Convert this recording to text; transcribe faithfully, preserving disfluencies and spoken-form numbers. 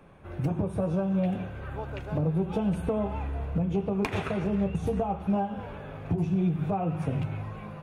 Wyposażenie, bardzo często będzie to wyposażenie przydatne później w walce.